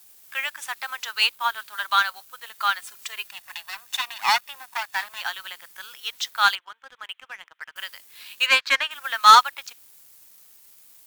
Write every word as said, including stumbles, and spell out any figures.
கிழக்கு சட்டமன்ற வேட்பாளர் தொடர்பான ஒப்புதலுக்கான சுற்றறிக்கை படிவம் சென்னை அதிமுக தலைமை அலுவலகத்தில் இன்று காலை ஒன்பது மணிக்கு வழங்கப்படுகிறது. இதை சென்னையில் உள்ள மாவட்ட